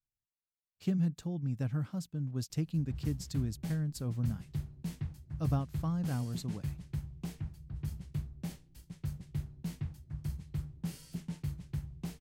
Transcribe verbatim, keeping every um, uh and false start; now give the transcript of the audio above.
Kim had told me that her husband was taking the kids to his parents overnight, about five hours away.